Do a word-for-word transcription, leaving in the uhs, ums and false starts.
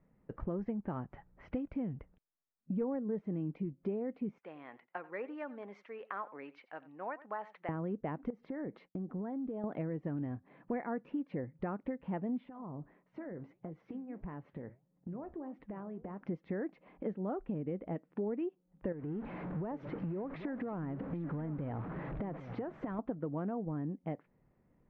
The closing thought. Stay tuned. You're listening to Dare to Stand, a radio ministry outreach of Northwest Valley Baptist Church in Glendale, Arizona, where our teacher, Doctor Kevin Schall, serves as senior pastor. Northwest Valley Baptist Church is located at forty thirty West Yorkshire Drive in Glendale. That's just south of the one oh one at